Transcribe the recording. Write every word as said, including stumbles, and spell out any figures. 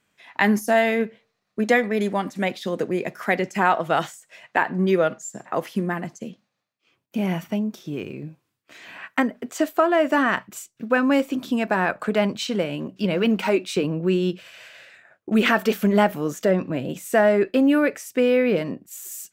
And so we don't really want to make sure that we accredit out of us that nuance of humanity. Yeah, thank you. And to follow that, when we're thinking about credentialing, you know, in coaching, we we have different levels, don't we? So in your experience,